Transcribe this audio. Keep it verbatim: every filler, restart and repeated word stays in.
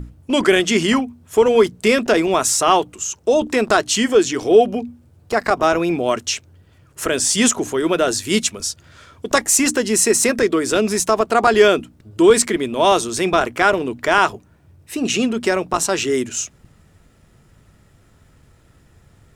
No Grande Rio, foram oitenta e um assaltos ou tentativas de roubo que acabaram em morte. Francisco foi uma das vítimas. O taxista de sessenta e dois anos estava trabalhando. Dois criminosos embarcaram no carro, fingindo que eram passageiros.